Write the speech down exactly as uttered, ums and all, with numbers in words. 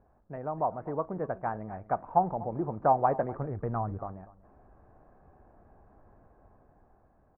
ไหนลองบอกมาสิว่าคุณจะจัดการยังไงกับห้องของผมที่ผมจองไว้แต่มีคนอื่นไปนอนอยู่ตอนเนี้ย